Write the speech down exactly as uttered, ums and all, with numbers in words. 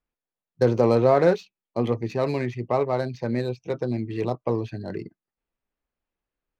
Des d'aleshores, els oficials municipals varen ser més estretament vigilats per la senyoria.